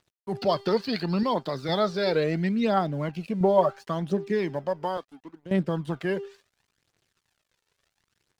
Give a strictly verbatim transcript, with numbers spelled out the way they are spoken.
O Poatan fica, meu irmão, tá zero a zero, é M M A, não é kickbox, tá não sei o que, bababá, tudo bem, tá não sei o que.